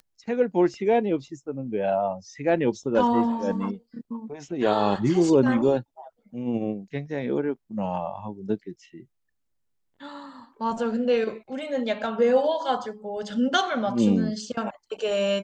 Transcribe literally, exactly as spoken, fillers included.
책을 볼 시간이 없이 쓰는 거야. 시간이 없어가 세 어, 시간이. 그래서 야, 미국은 세 시간? 이거 음, 굉장히 어렵구나 하고 느꼈지. 맞아. 근데 우리는 약간 외워가지고 정답을 음, 맞추는 시험에 되게